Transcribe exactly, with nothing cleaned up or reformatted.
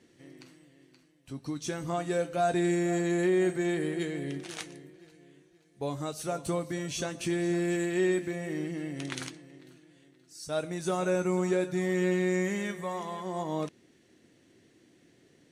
تو کوچه های غریبی با حسرت و بیشکیبی سر میذاره روی دیوار